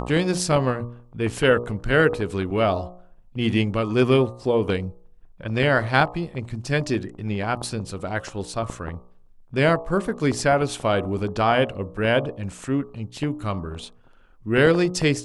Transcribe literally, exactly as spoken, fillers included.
During the summer, they fare comparatively well, needing but little clothing, and they are happy and contented in the absence of actual suffering. They are perfectly satisfied with a diet of bread and fruit and cucumbers, rarely tasting